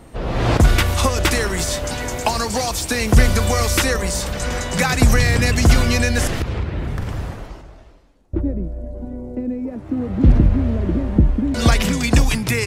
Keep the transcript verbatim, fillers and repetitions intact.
Hood theories on a Rothstein, rigged the World Series. Gotti ran every union in the city. N A S to a like Huey Newton did.